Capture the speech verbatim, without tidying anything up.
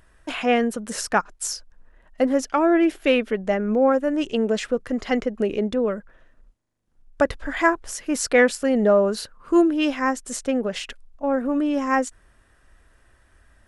the hands of the Scots, and has already favoured them more than the English will contentedly endure. But perhaps he scarcely knows whom he has distinguished, or whom he has